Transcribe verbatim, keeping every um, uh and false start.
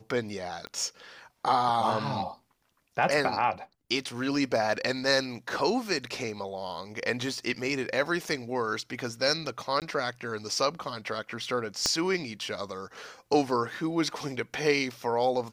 open yet. Um, wow. That's bad. It's really bad. And then COVID came along and just it made it everything worse because then the contractor and the subcontractor started suing each other over who was going to pay for all of